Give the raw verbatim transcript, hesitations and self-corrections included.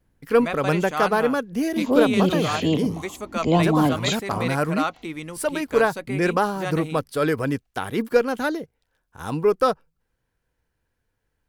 कार्यक्रम प्रबन्धकका बारेमा धेरै कुरा बताइहाले नि। जब हाम्रा पाहुनाहरू नि सबै कुरा निर्बाध रूपमा चल्यो भनी तारिफ गर्न थाले, हाम्रो त